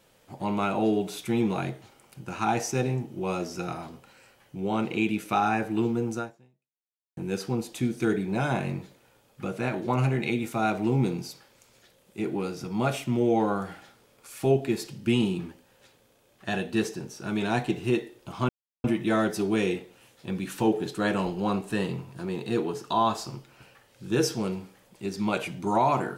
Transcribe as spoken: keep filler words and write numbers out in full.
on my old Streamlight. The high setting was um, one eighty-five lumens, I think, and this one's two thirty-nine, but that one eighty-five lumens, it was a much more focused beam at a distance. I mean, I could hit one hundred yards away and be focused right on one thing. I mean, it was awesome. This one is much broader,